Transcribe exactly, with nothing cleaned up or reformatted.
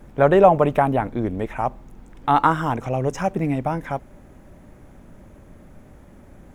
แล้วได้ลองบริการอย่างอื่นไหมครับอาหารของเรารสชาติเป็นยังไงบ้างครับ